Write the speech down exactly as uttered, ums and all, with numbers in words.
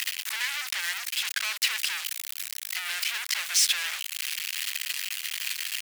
When I was done, he called Turkey and made him tell the story.